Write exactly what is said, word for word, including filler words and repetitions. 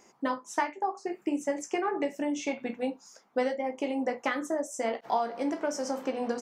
Now, cytotoxic T cells cannot differentiate between whether they are killing the cancerous cell or in the process of killing those